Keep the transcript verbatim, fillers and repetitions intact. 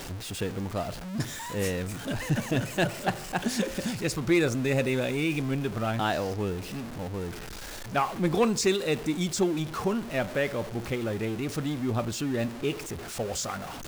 socialdemokrat. Jesper Petersen, det her, det er ikke myntet på dig. Nej, overhovedet ikke. Mm. Overhovedet ikke. Nå, men grunden til, at I to I kun er backup-vokaler i dag, det er fordi, vi jo har besøg af en ægte forsanger.